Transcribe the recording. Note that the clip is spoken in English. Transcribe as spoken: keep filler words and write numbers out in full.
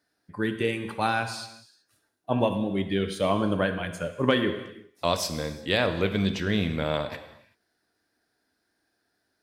great day in class. I'm loving what we do, so I'm in the right mindset. What about you? Awesome, man. Yeah, living the dream. Uh,